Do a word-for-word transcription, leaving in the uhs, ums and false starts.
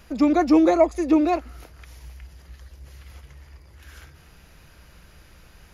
झूम कर झूम कर रॉक्सी झूम कर।